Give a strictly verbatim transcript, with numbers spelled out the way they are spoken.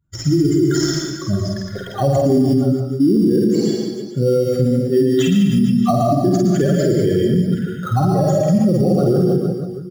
Auf dem Netz von L G auf die besten Fernseherien kam erst diese Woche